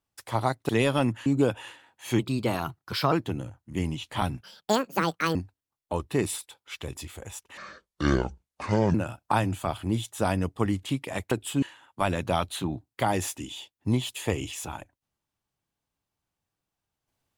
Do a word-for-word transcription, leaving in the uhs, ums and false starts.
charakterären Züge, für die der Gescholtene wenig kann. Er sei ein Autist, stellt sie fest. Er könne einfach nicht seine Politik erklären, weil er dazu geistig nicht fähig sei.